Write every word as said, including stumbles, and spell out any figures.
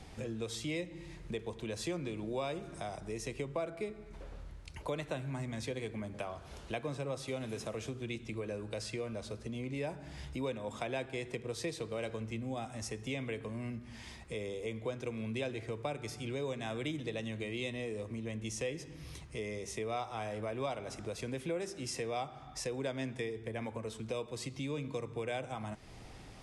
el dossier de postulación de Uruguay a, de ese geoparque con estas mismas dimensiones que comentaba: la conservación, el desarrollo turístico, la educación, la sostenibilidad. Y bueno, ojalá que este proceso, que ahora continúa en septiembre con un eh, encuentro mundial de geoparques, y luego en abril del año que viene, de dos mil veintiséis, eh, se va a evaluar la situación de Flores y se va, seguramente, esperamos con resultado positivo, incorporar a Manabí.